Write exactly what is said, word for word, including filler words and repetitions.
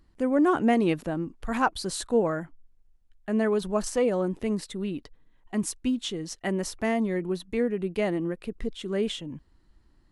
There were not many of them, perhaps a score, and there was wassail and things to eat, and speeches, and the Spaniard was bearded again in recapitulation.